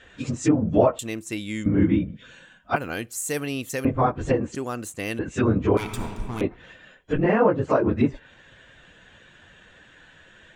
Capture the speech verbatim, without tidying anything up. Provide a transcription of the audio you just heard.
you can still watch an M C U movie, I don't know, seventy, seventy-five percent and still understand it, still enjoy it to a point. But now, just like with this